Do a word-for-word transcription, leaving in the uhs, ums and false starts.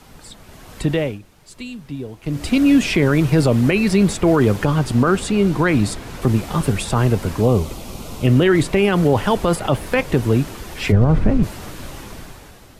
Today, Steve Deal continues sharing his amazing story of God's mercy and grace from the other side of the globe. And Larry Stamm will help us effectively share our faith.